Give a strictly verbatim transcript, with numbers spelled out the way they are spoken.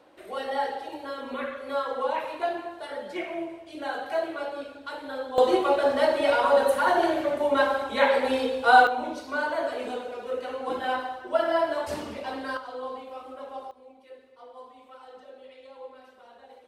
Walakinna ma'na wahidan tarji'u ila kalimati anna al-wadhifata allati aradat hadhihi al-hukuma yani mujmalan ayuha al-kalam wala wala naqul bi anna al-wadhifa huna faqat mumkin al-wadhifa al-jami'iyya wa ma shabaha dhalik